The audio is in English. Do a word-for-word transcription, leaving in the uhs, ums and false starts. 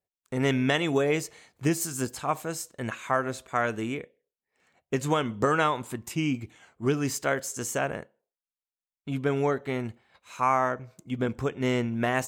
And in many ways, this is the toughest and hardest part of the year. It's when burnout and fatigue really starts to set in. You've been working hard. You've been putting in mass